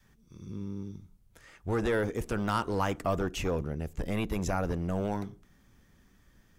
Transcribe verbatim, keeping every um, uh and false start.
Mm, where they're, if they're not like other children, if the, anything's out of the norm,